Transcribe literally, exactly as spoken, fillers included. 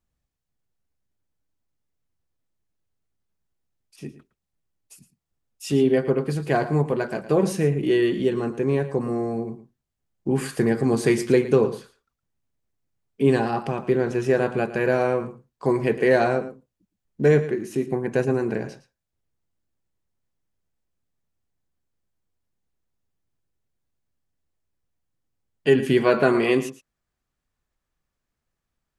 Sí, sí, me acuerdo que eso quedaba como por la catorce y, y el man tenía como, uff, tenía como seis Play dos. Y nada, papi, no sé si la plata era con G T A, ve, pues, sí, con G T A San Andreas. El FIFA también.